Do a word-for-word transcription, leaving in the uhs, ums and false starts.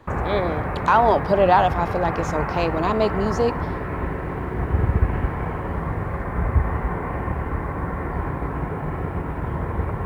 Mm, I won't put it out if I feel like it's okay. When I make music,